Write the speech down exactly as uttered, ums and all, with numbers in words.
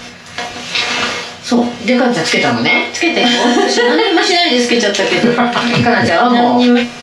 そうでかなちゃんつけたのね。つけてよ。私何にもしないでつけちゃったけどかなちゃんはもう